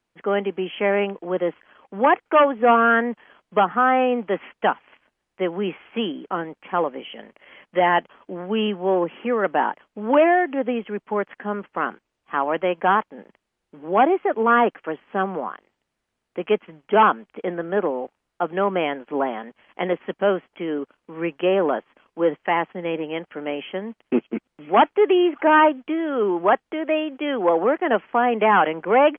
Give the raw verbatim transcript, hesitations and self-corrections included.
is going to be sharing with us what goes on behind the stuff that we see on television, that we will hear about. Where do these reports come from? How are they gotten? What is it like for someone that gets dumped in the middle of no man's land and is supposed to regale us with fascinating information? What do these guys do? What do they do? Well, we're going to find out. And Greg,